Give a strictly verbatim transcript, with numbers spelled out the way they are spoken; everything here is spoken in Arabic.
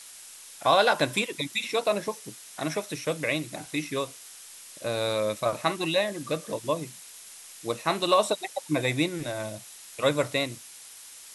اه لا، كان في كان في شياط، انا شفته، انا شفت الشياط بعيني، كان في شياط. آه فالحمد لله يعني بجد والله. والحمد لله اصلا ان احنا كنا جايبين آه درايفر تاني.